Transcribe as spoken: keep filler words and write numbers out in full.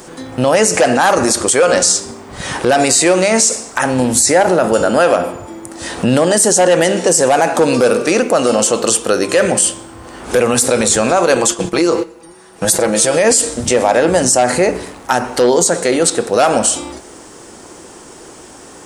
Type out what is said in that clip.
no es ganar discusiones. La misión es anunciar la buena nueva. No necesariamente se van a convertir cuando nosotros prediquemos, pero nuestra misión la habremos cumplido. Nuestra misión es llevar el mensaje a todos aquellos que podamos.